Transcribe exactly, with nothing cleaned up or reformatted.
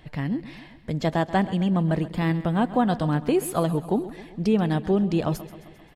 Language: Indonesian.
Kan, pencatatan ini memberikan pengakuan otomatis oleh hukum dimanapun di Australia.